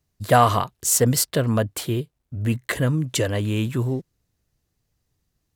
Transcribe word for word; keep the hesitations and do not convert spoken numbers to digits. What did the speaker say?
याः सेमिस्टर् मध्ये विघ्नं जनयेयुः।